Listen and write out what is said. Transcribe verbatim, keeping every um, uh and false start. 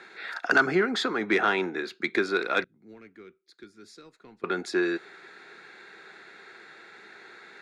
And I'm hearing something behind this because I, I want to go, because the self-confidence is